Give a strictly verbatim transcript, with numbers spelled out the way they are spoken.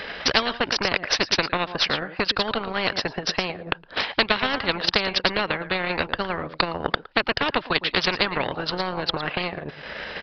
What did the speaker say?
elephant's neck sits an officer, his golden lance in his hand, and behind him stands another bearing a pillar of gold, at the top of which is an emerald as long as my hand.